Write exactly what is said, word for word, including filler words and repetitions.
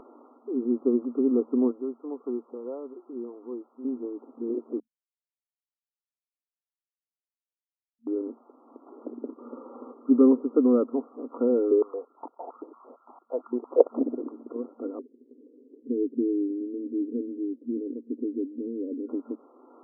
J'ai récupéré de la semence directement sur les salades et on voit ici, j'ai récupéré ce... Je vais balancer ça dans la planche, après, euh, c'est pas grave. Avec le nombre de graines de tout, n'importe quoi qu'il y a dedans, il y aura bien quelque chose.